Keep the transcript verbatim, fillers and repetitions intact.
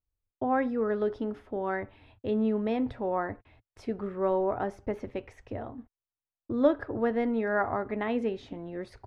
or you are looking for a new mentor to grow a specific skill. Look within your organization, your